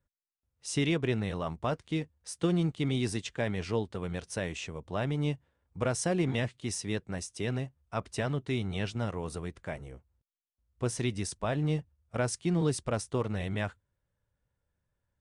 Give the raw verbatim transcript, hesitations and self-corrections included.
Серебряные лампадки с тоненькими язычками желтого мерцающего пламени бросали мягкий свет на стены, обтянутые нежно-розовой тканью. Посреди спальни раскинулась просторная мягкая